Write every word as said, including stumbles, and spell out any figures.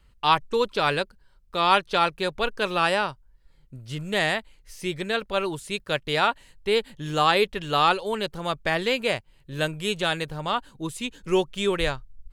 Auto चालक कार चालकै पर करलाया जि'न्नै सिग्नल पर उस्सी कट्टेआ ते लाइट लाल होने थमां पैह्‌लें गै लंघी जाने थमां उस्सी रोकी ओड़ेआ।